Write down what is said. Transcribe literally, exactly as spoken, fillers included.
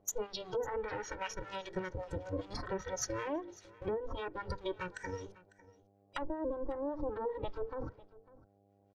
Nah, jadi Anda S M S-nya di tempat teman-teman ini sudah selesai dan siap untuk dipakai. Oke, dan kami sudah ditutup